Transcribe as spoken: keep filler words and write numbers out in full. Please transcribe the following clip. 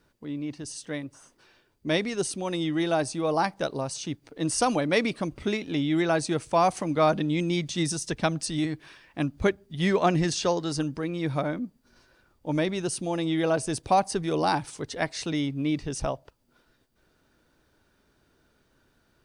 where you need His strength. Maybe this morning you realize you are like that lost sheep in some way. Maybe completely you realize you are far from God and you need Jesus to come to you and put you on His shoulders and bring you home. Or maybe this morning you realize there's parts of your life which actually need His help.